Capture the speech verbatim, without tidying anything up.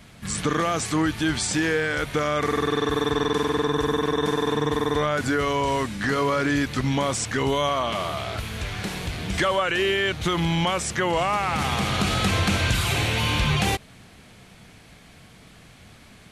Здравствуйте все, это радио «Говорит Москва». Говорит Москва.